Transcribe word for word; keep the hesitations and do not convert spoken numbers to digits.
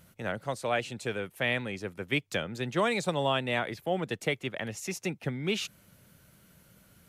you know, consolation to the families of the victims. And joining us on the line now is former detective and assistant commissioner